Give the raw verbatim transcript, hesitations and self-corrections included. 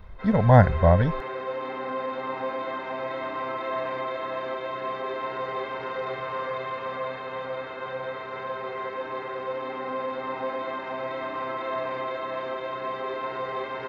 You don't mind, Bobby.